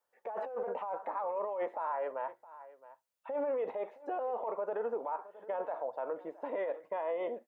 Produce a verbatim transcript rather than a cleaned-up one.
การที่มันเป็นทากาวแล้วโรยทรายไหมให้มันมี texture คนเขาจะได้รู้สึกว่างานแต่งของฉันมันพิเศษไง